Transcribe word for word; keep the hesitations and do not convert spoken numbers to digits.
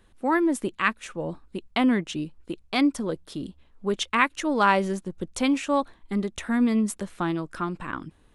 Form is the actual, the energy, the entelechy, which actualizes the potential and determines the final compound.